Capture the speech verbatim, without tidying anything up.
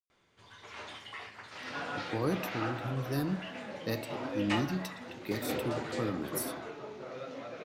The boy told him then that he needed to get to the pyramids.